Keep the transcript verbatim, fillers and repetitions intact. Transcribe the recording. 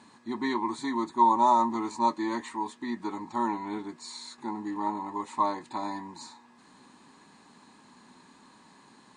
you'll be able to see what's going on, but it's not the actual speed that I'm turning it. It's going to be running about five times